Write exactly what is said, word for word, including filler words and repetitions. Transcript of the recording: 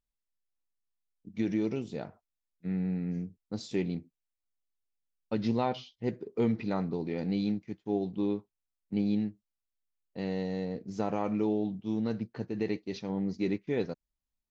görüyoruz ya. Hmm, nasıl söyleyeyim? Acılar hep ön planda oluyor. Neyin kötü olduğu, neyin e, zararlı olduğuna dikkat ederek yaşamamız gerekiyor ya zaten.